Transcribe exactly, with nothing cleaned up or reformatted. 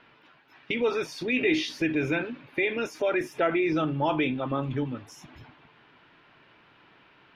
He was a Swedish citizen famous for his studies on mobbing among humans.